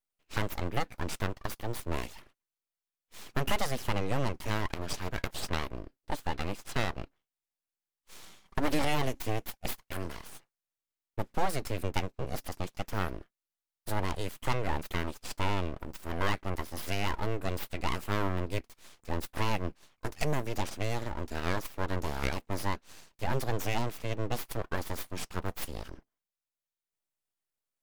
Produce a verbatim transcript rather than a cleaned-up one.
fand sein Glück und stand auf Toms Mäuer. Man könnte sich von dem jungen Kerl eine Scheibe abschneiden, das würde nichts schaden. Aber die Realität ist anders. Mit positiven Denken ist das nicht getan. So naiv können wir uns gar nicht stellen und verleugnen, dass es sehr ungünstige Erfahrungen gibt, die uns prägen und immer wieder schwere und herausfordernde Ereignisse, die unseren Seelenfrieden bis zum Äußersten strapazieren.